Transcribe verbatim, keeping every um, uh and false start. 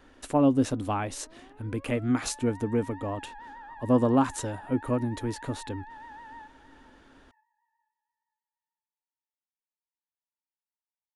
followed this advice and became master of the river god, although the latter, according to his custom,